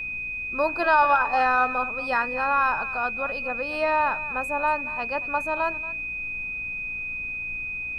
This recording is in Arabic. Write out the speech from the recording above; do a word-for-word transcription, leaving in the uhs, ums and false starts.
ممكن أبقى آه، مف- يعني انا كأدوار ايجابية، مثلا حاجات مثلا